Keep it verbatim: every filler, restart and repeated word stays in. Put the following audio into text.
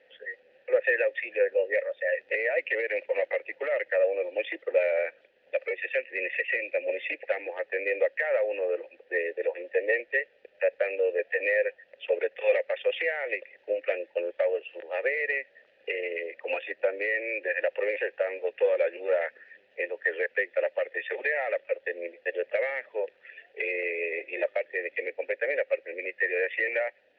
Sí. Va a ser el auxilio del gobierno. O sea, eh, hay que ver en forma particular cada uno de los municipios. La, la provincia de Salta tiene sesenta municipios. Estamos atendiendo a cada uno de los, de, de los intendentes, tratando de tener sobre todo la paz social y que cumplan con el pago de sus haberes. Eh, como así también desde la provincia está dando toda la ayuda en lo que respecta a la parte de seguridad, la parte del Ministerio de Trabajo eh, y la parte de que me compete a mí, la parte del Ministerio de Hacienda,